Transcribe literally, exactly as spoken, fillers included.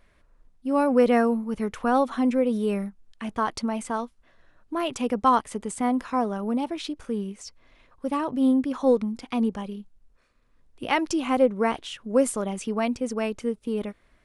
Your widow, with her twelve hundred a year, I thought to myself, might take a box at the San Carlo whenever she pleased, without being beholden to anybody. The empty-headed wretch whistled as he went his way to the theatre.